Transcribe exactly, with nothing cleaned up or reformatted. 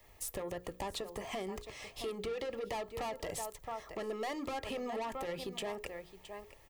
Still at the touch of the hand, he endured it without protest. When the men brought him water, he drank